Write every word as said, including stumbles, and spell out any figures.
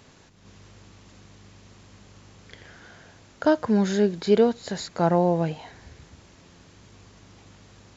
как мужик дерется с коровой